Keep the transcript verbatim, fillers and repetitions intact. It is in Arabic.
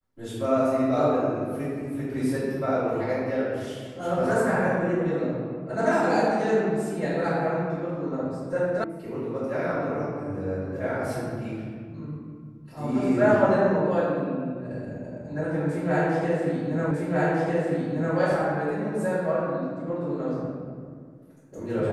مش بقى في بقى الفري في بريسيت بقى والحاجات دي، انا مش مش انا كنت بسمع بسمع. حاجات غريبه كده. انا بلعب على قد كده بالبي سي، يعني بلعب حوالي بالكيبورد والماوس. انت بتلعب؟ كيبورد وماوس؟ لا يا عم، انا بلعب بال- بالدراع احسن كتير. مم. اعتقد كتير. بقى هو ده الموضوع ال... ال... ان انا كان في عندي مشكله فيه، ان انا في عندي مشكله فيه ان انا واقف عند بتمه بسبب حوار الكيبورد والماوس ده. يا ابني لو